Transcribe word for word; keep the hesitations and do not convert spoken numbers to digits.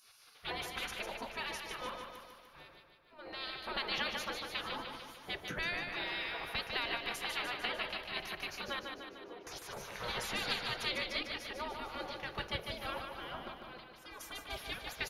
Un esprit qui est beaucoup plus respirant. On a, on a des gens qui sont différents. Et plus, euh, en fait, la, la personne va être quelque chose d'un. Bien sûr, il y a le côté ludique, parce que nous, on revendique le côté vivant. On simplifie, parce que